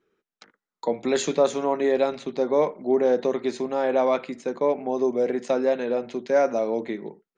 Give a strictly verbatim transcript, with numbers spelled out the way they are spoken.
Konplexutasun honi erantzuteko, gure etorkizuna erabakitzeko modu berritzailean erantzutea dagokigu.